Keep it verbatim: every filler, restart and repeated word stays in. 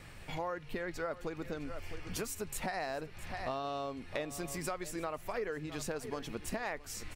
hard character. I've played with him just a tad, um, and since he's obviously not a fighter, he just has a bunch of attacks.